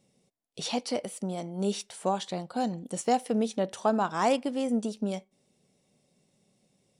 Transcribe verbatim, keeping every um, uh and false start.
Ich hätte es mir nicht vorstellen können. Das wäre für mich eine Träumerei gewesen, die ich mir